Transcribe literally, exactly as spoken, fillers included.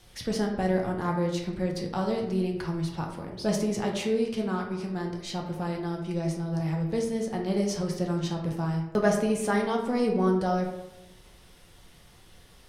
six percent better on average compared to other leading commerce platforms. Besties, I truly cannot recommend Shopify enough. You guys know that I have a business and it is hosted on Shopify. So besties, sign up for a one dollar